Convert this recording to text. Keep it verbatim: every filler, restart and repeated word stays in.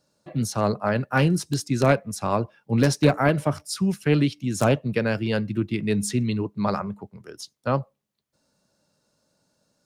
Seitenzahl ein, eins bis die Seitenzahl, und lässt dir einfach zufällig die Seiten generieren, die du dir in den zehn Minuten mal angucken willst. Ja?